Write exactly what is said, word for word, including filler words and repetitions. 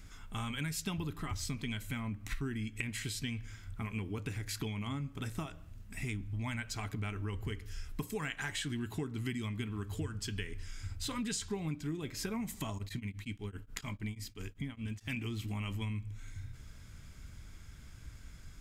Um, and I stumbled across something I found pretty interesting. I don't know what the heck's going on, but I thought, hey, why not talk about it real quick before I actually record the video I'm going to record today. So I'm just scrolling through. Like I said, I don't follow too many people or companies, but you know, Nintendo's one of them.